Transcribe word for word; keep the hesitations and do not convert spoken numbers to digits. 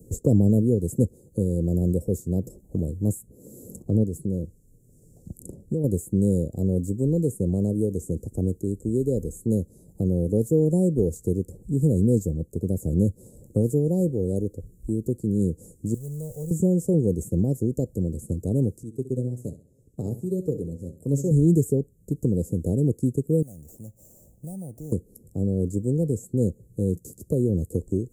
そして学びをですね、えー、学んでほしいなと思います。あのですね、要はですね、あの自分のですね、学びをですね、高めていく上ではですね、あの路上ライブをしているというふうなイメージを持ってくださいね。路上ライブをやるというときに、自分のオリジナルソングをですね、まず歌ってもですね、誰も聴いてくれません。まあ、アフィリエイトでもですね、この商品いいですよって言ってもですね、誰も聴いてくれないんですね。なので、あの自分がですね、えー、聴きたいような曲、